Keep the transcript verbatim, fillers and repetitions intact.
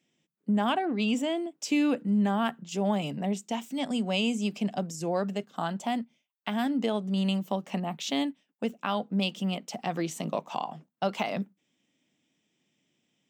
not a reason to not join. There's definitely ways you can absorb the content and build meaningful connection without making it to every single call. Okay.